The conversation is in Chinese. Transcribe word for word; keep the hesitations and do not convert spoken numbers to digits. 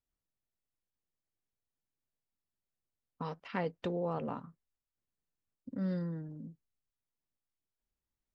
啊，太多了。嗯